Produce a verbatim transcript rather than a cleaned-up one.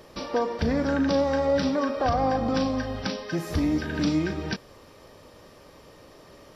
तो फिर मैं लुटा दूं किसी की